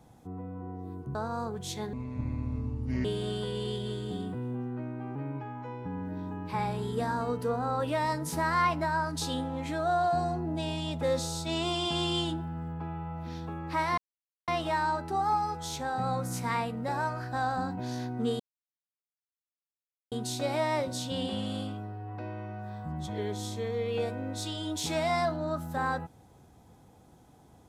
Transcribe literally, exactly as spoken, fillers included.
构成你，还要多远才能进入你的心？还要多久才能和你接近？只是眼睛却无法